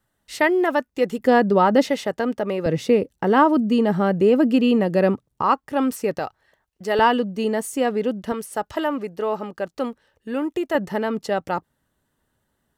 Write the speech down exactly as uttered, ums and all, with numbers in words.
षण्णवत्यधिक द्वादशशतं तमे वर्षे अलावुद्दीनः देवगिरि नगरम् आक्रम्स्यत, जलालुद्दीनस्य विरुद्धं सफलं विद्रोहं कर्तुं लुण्ठितधनं च प्राप्तवान्।